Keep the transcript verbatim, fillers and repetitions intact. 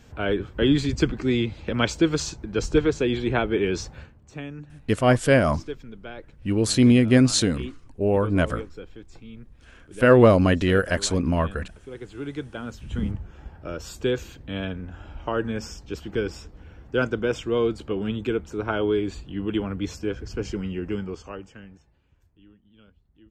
I, I usually typically, and my stiffest, the stiffest I usually have it is ten. If I fail, you will see me again soon, or never. Farewell, my dear, excellent Margaret. I feel like it's a really good balance between uh, stiff and hardness, just because they're not the best roads, but when you get up to the highways, you really want to be stiff, especially when you're doing those hard turns.